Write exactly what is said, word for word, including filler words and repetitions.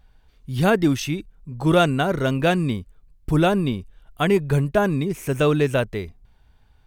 ह्या दिवशी गुरांना रंगांनी, फुलांनी आणि घंटांनी सजवले जाते.